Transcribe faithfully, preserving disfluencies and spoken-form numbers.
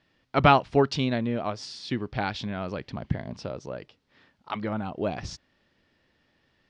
about fourteen, I knew I was super passionate. I was like to my parents, I was like, I'm going out west.